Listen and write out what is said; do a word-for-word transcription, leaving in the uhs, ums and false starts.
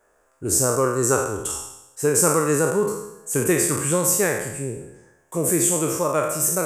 le symbole des apôtres. C'est le symbole des apôtres, c'est le texte le plus ancien, qui est une confession de foi baptismale